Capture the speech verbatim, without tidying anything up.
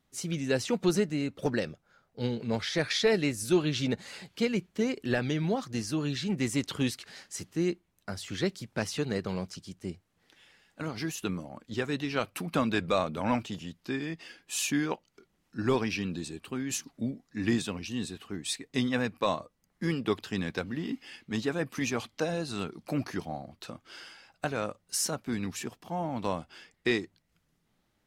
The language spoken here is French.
civilisation posait des problèmes. On en cherchait les origines. Quelle était la mémoire des origines des Étrusques ? C'était un sujet qui passionnait dans l'Antiquité. Alors justement, il y avait déjà tout un débat dans l'Antiquité sur l'origine des Étrusques ou les origines des Étrusques. Et il n'y avait pas une doctrine établie, mais il y avait plusieurs thèses concurrentes. Alors, ça peut nous surprendre, et